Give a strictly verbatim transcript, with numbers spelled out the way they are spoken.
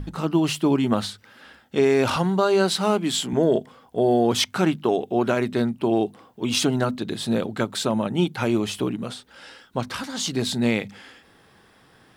稼働しております。えー、販売やサービスもしっかりと代理店と一緒になってですね、お客様に対応しております。まあ、ただしですね、